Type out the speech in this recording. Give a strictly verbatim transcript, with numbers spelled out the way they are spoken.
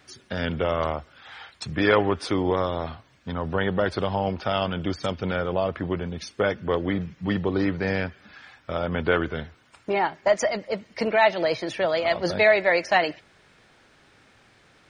And uh, to be able to, uh, you know, bring it back to the hometown and do something that a lot of people didn't expect, but we, we believed in, uh, it meant everything. Yeah, that's, it, it, congratulations, really. It oh, was very, very exciting.